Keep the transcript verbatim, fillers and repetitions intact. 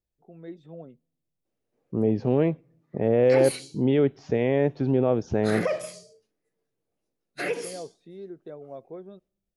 com um mês ruim. Mês ruim? É mil e oitocentos, mil e novecentos. Mas tem auxílio, tem alguma coisa?